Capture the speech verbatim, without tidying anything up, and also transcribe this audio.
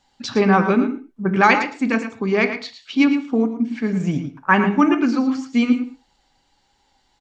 Trainerin begleitet sie das Projekt Vier Pfoten für Sie, ein Hundebesuchsdienst